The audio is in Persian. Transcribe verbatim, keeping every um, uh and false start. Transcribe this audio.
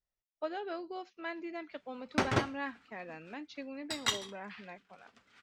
خدا به او گفت من دیدم که قوم تو به هم رحم کردند، من چگونه به این قوم رحم نکنم؟